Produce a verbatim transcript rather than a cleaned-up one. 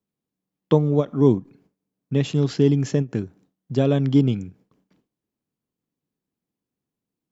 Tong Watt Road, National Sailing Centre, Jalan Geneng.